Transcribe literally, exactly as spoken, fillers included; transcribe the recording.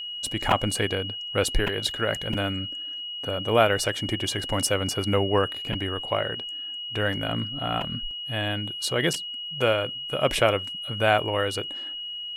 be compensated rest periods, correct? And then the the latter, section two twenty-six point seven, says no work can be required during them. Um, and so I guess the the upshot of, of that, Laura, is that